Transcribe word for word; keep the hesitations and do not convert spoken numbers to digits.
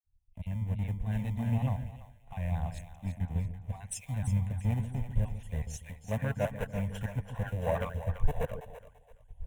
And what do you plan to do now? I asked eagerly, glancing at the beautiful pale face that glimmered under beneath the cold water of the pool.